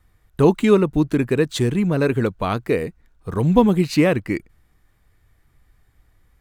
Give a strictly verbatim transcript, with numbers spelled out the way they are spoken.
டோக்கியோல பூத்திருக்கிற cherry மலர்கள பாக்க ரொம்ப மகிழ்ச்சியா இருக்கு.